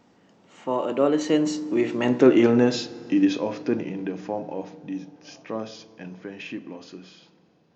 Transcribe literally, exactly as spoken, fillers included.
For adolescents with mental illness, it is often in the form of distrust and friendship losses.